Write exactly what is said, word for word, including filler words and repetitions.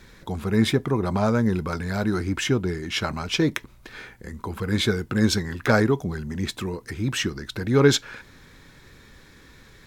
Conferencia programada en el balneario egipcio de Sharm el-Sheikh. En conferencia de prensa en El Cairo con el ministro egipcio de Exteriores,